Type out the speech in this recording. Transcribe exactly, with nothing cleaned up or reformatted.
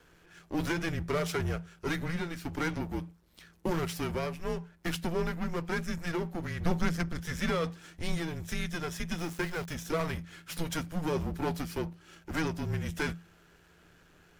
Одредени прашања регулирани со предлогот. Она што е важно е што во него има прецизни рокови и добре се прецизираат ингеренциите на сите засегнати страни што учествуваат во процесот, велат од министерството.